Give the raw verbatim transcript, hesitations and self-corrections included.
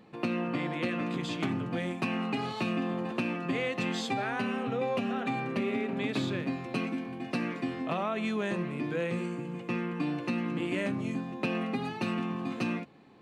Maybe I'll kiss you in the way. Made you smile, oh honey, made me sing. Are you and me, babe? Me and you.